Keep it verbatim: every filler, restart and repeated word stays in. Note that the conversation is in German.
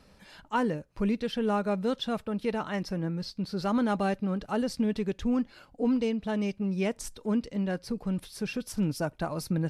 Alle, politische Lager, Wirtschaft und jeder Einzelne müssten zusammenarbeiten und alles Nötige tun, um den Planeten jetzt und in der Zukunft zu schützen, sagte Außenminister